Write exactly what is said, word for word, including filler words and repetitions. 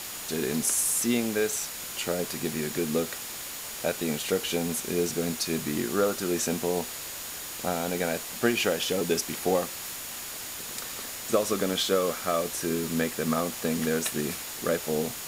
In seeing this, try to give you a good look at the instructions. It is going to be relatively simple, uh, and again, I'm pretty sure I showed this before. It's also going to show how to make the mount thing. There's the rifle